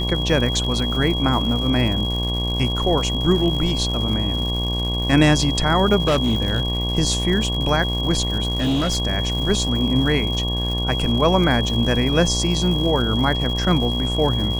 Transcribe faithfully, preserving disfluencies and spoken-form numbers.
Vercingetorix was a great mountain of a man, a coarse, brutal beast of a man. And as he towered above me there, his fierce black whiskers and mustache bristling in rage, I can well imagine that a less seasoned warrior might have trembled before him,